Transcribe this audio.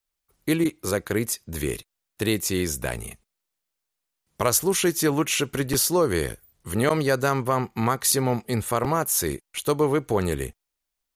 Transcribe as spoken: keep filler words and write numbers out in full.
или закрыть дверь. Третье издание. Прослушайте лучше предисловие. В нем я дам вам максимум информации, чтобы вы поняли,